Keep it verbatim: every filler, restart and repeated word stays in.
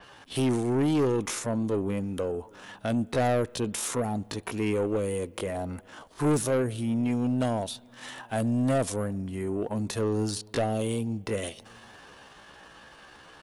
He reeled from the window and darted frantically away again, whither he knew not, and never knew until his dying day.